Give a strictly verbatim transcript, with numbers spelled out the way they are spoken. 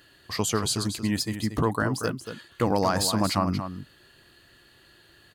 social services and community safety programs that don't rely so much on